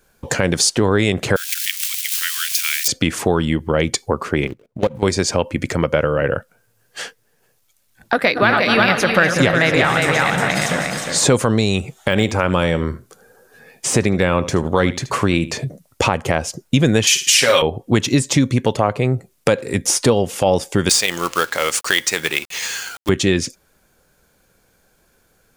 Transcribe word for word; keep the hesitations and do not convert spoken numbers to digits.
What kind of story and character input you prioritize before you write or create? What voices help you become a better writer? Okay, why don't you answer first, and yeah. maybe I'll maybe I'll answer. So for me, anytime I am sitting down to write, to create podcast, even this show, which is two people talking, but it still falls through the same rubric of creativity, which is